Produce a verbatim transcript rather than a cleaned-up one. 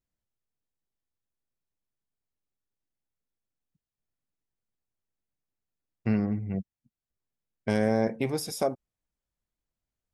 Uhum. É, e você sabe,